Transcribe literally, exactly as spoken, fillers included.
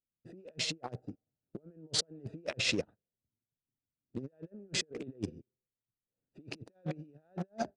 في الشيعة ومن مصنفي الشيعة، لذا لم يشر إليه في كتابه هذا